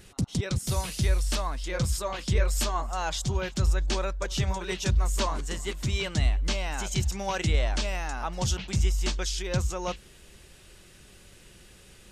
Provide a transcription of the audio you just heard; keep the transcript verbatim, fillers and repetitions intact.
Херсон, Херсон, Херсон, Херсон. А что это за город, почему влечет на сон? Здесь дельфины, нет. Здесь есть море, нет. А может быть здесь есть большие золотые.